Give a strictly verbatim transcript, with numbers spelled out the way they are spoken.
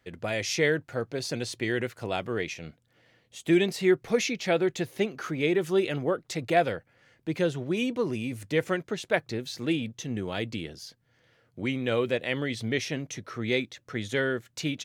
By a shared purpose and a spirit of collaboration. Students here push each other to think creatively and work together because we believe different perspectives lead to new ideas. We know that Emory's mission to create, preserve, teach,